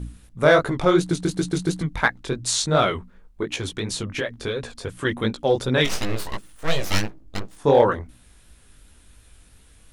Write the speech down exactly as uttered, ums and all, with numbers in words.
They are composed of compacted snow, which has been subjected to frequent alternations of freezing and thawing.